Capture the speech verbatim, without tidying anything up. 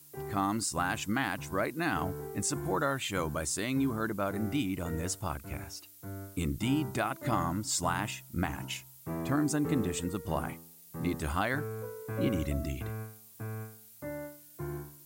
com slash match right now and support our show by saying you heard about Indeed on this podcast. Indeed.com slash match. Terms and conditions apply. Need to hire? You need Indeed.